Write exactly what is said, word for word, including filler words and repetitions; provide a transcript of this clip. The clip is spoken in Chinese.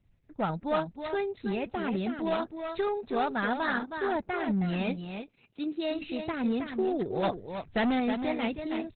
广播春节大联播，中国娃娃过大年。今天是大年初五，咱们先来听